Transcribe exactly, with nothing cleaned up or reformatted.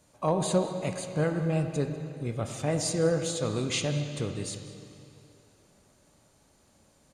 Also experimented with a fancier solution to this